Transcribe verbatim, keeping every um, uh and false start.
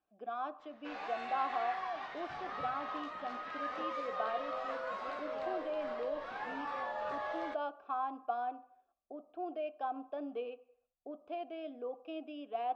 ग्रां च भी जंदा हा उस ग्रां की संस्कृति के बारे च, उत्थों दे लोक गीत, उत्थों दा खान पान, उत्थों दे कम्म धंदे, उत्थे दे लोकें दी रैह्त